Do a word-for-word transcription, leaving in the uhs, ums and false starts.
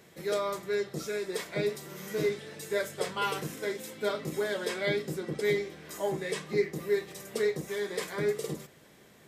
You're rich and it ain't me. That's the mind state stuck where it ain't to be. Oh, they get rich quick and it ain't.